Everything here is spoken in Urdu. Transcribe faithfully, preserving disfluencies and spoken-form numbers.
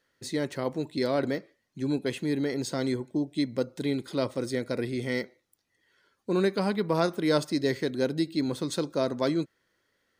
سیاہ چھاپوں کی آڑ میں جموں کشمیر میں انسانی حقوق کی بدترین خلاف ورزیاں کر رہی ہیں۔ انہوں نے کہا کہ بھارت ریاستی دہشت گردی کی مسلسل کارروائیوں